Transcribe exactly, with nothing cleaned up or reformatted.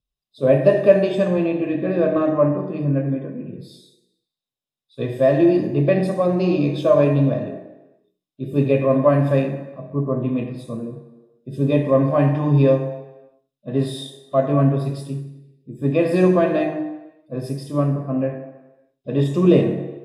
So at that condition we need to declare U R zero one to three hundred meter radius. So if value is, depends upon the extra winding value. If we get one point five up to twenty meters only. If we get one point two here, that is forty-one to sixty. If we get zero point nine, that is sixty-one to one hundred. That is two lane.